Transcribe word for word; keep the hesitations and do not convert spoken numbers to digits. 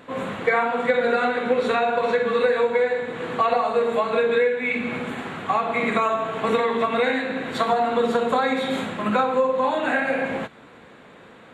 क़यामत के मैदान में पुल सिरात पर से गुजरे हो गए। आला हज़रत फ़ाज़िल बरेलवी आपकी किताब बदरुल क़मरैन सफ़ा नंबर सत्ताईस, उनका वो कौन है